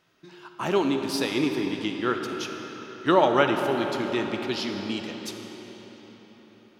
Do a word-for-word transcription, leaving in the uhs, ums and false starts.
I don't need to say anything to get your attention. You're already fully tuned in because you need it.